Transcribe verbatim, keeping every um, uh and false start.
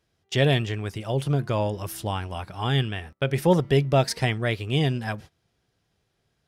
jet engine with the ultimate goal of flying like Iron Man. But before the big bucks came raking in at